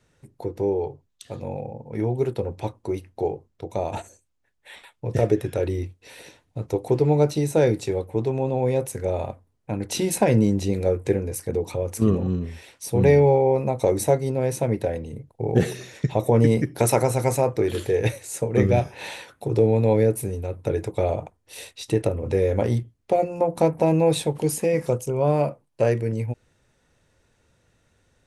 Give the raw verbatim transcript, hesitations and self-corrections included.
いっこと、あの、ヨーグルトのパックいっことかを食べてたり、あと子供が小さいうちは子供のおやつが、あの小さい人参が売ってるんですけど、皮う付きの。んうん。それうん。をなんかうさぎの餌みたいに、こう、箱にガサガサガサっと入れて、そうん。れが子供のおやつになったりとかしてたので、まあ一般の方の食生活はだいぶ日本